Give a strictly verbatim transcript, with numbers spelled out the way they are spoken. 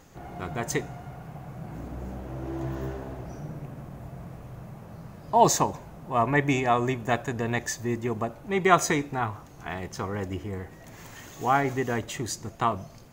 Nah, that's it. Also, well, maybe I'll leave that to the next video, but maybe I'll say it now. Uh, it's already here. Why did I choose the tub?